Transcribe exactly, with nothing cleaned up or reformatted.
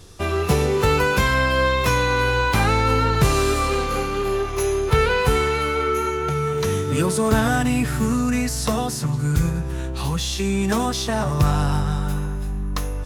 夜空に降り注ぐ星のシャワー